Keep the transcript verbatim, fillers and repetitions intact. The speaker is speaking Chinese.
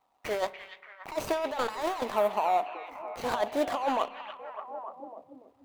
可他羞得满脸通红，只好低头猛